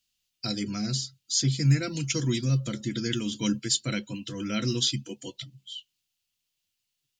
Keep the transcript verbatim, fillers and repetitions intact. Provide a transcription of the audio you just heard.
Además, se genera mucho ruido a partir de los golpes para controlar los hipopótamos.